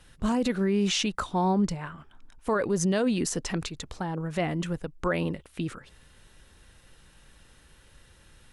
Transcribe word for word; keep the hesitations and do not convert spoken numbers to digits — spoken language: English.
By degrees she calmed down, for it was no use attempting to plan revenge with a brain at fever heat.